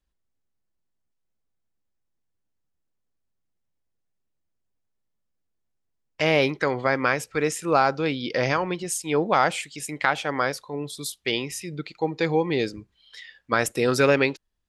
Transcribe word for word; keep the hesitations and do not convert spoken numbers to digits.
É, então, vai mais por esse lado aí. É realmente assim, eu acho que se encaixa mais com um suspense do que como terror mesmo. Mas tem os elementos